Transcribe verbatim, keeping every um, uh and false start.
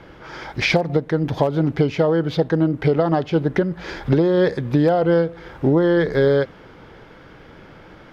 شر دکن تخوازن پیشاوی بسکنن پیلان اچه دکن لی دیار و